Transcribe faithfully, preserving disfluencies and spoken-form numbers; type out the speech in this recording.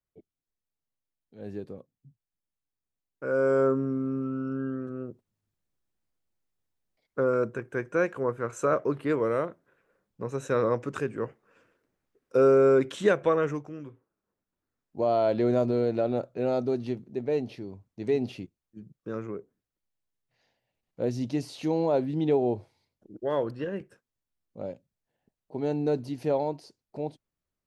Vas-y, à toi. Euh, euh, tac, tac, tac, on va faire ça. Ok, voilà. Non, ça, c'est un, un peu très dur. Euh, qui a peint la Joconde? Ouah, Leonardo, Leonardo Leonardo da Vinci. Da Vinci. Bien joué. Vas-y, question à huit mille euros. Waouh, direct. Ouais. Combien de notes différentes compte